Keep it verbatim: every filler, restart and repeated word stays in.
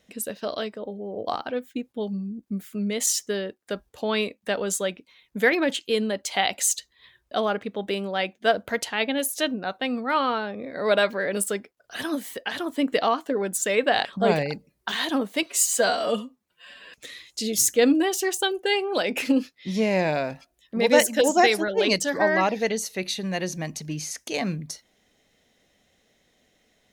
because I felt like a lot of people m- missed the the point that was like very much in the text. A lot of people being like, the protagonist did nothing wrong or whatever, and it's like, I don't th- I don't think the author would say that. Like, right. I don't think so. Did you skim this or something? Like, yeah. Maybe well, that, it's because well, they the relate to her. A lot of it is fiction that is meant to be skimmed.